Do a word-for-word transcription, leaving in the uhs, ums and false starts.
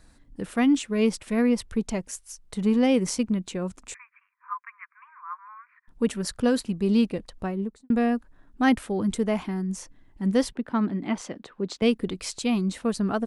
The French raised various pretexts to delay the signature of the treaty, hoping that meanwhile Mons, which was closely beleaguered by Luxembourg, might fall into their hands, and thus become an asset which they could exchange for some other